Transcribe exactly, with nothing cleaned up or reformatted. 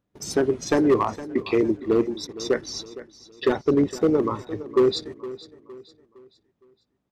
Seven Samurai became a global success. Japanese cinema embraced it.